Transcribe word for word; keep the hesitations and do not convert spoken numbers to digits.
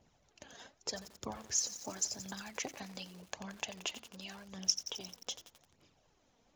The Bronx was a large and important near-Main street.